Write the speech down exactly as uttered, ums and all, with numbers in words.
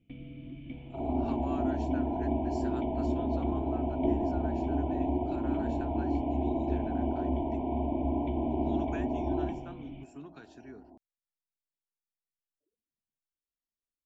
hava araçları üretmesi, hatta son zamanlarda deniz araçları ve kara araçlarla ciddi bir ilerleme kaydettik. Bu konu bence Yunanistan uykusunu kaçırıyor.